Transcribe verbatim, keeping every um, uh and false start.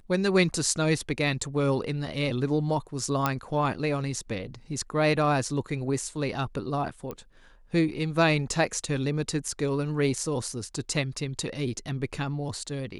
When the winter snows began to whirl in the air, Little Mok was lying quietly on his bed, his great eyes looking wistfully up at Lightfoot, who in vain taxed her limited skill and resources to tempt him to eat and become more sturdy.